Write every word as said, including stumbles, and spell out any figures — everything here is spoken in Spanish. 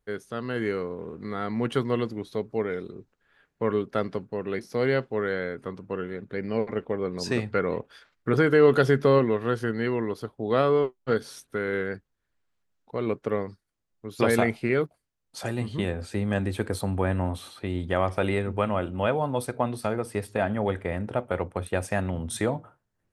Está medio, a muchos no les gustó por el, por el- tanto por la historia, por eh, tanto por el gameplay. No recuerdo el nombre, Sí. pero, pero sí tengo casi todos los Resident Evil los he jugado. Este, ¿cuál otro? Pues Los Silent a- Hill. Silent Ujú. Hill, sí, me han dicho que son buenos y ya va a salir, bueno, el nuevo, no sé cuándo salga, si este año o el que entra, pero pues ya se anunció.